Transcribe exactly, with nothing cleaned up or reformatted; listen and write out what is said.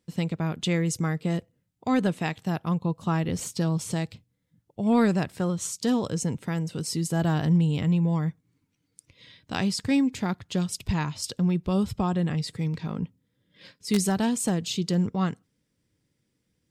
Think about Jerry's Market, or the fact that Uncle Clyde is still sick, or that Phyllis still isn't friends with Suzetta and me anymore. The ice cream truck just passed, and we both bought an ice cream cone. Suzetta said she didn't want